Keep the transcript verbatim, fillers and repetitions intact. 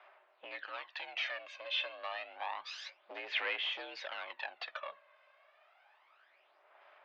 Neglecting transmission line loss, these ratios are identical.